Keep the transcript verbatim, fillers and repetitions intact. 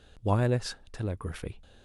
Wireless telegraphy.